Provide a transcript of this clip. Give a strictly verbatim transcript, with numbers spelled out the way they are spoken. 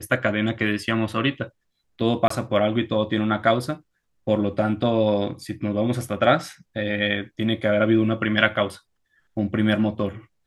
esta cadena que decíamos ahorita. Todo pasa por algo y todo tiene una causa. Por lo tanto, si nos vamos hasta atrás, eh, tiene que haber habido una primera causa, un primer motor.